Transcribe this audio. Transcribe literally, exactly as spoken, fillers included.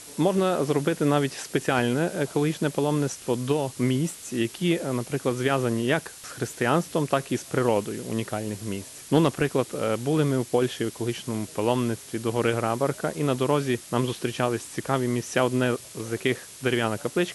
Можна зробити навіть спеціальне екологічне паломництво до місць, які, наприклад, зв'язані як з християнством, так і з природою, унікальних місць. Ну, наприклад, були ми у Польщі в екологічному паломництві до гори Грабарка, і на дорозі нам зустрічались цікаві місця, одне з яких дерев'яна капличка,